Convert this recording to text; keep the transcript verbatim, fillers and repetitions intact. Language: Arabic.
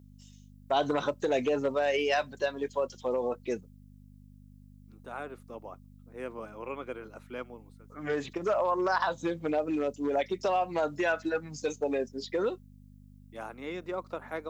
بعد ما خدت الاجازه بقى ايه قاعد بتعمل ايه في وقت فراغك كده؟ انت عارف طبعا هي ورانا غير الافلام والمسلسلات. مش كده والله، حسيت من قبل ما تقول اكيد طبعا مقضيها افلام ومسلسلات مش كده؟ يعني هي دي اكتر حاجه